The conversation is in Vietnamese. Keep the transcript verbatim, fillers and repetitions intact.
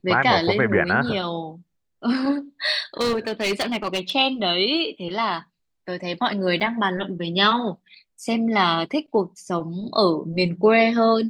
Với Mai cả mở phố về lên biển núi á. nhiều. Ừ, tớ thấy dạo này có cái trend đấy, thế là tớ thấy mọi người đang bàn luận với nhau xem là thích cuộc sống ở miền quê hơn